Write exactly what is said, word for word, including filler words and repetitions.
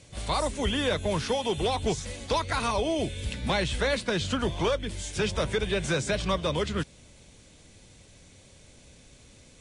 Farofolia com o show do bloco Toca Raul. Mais festa Estúdio Club, sexta-feira, dia dezessete, nove da noite no